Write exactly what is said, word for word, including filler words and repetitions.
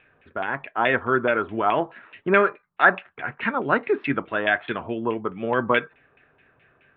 back. I have heard that as well. You know, I'd, I kind of like to see the play action a whole little bit more, but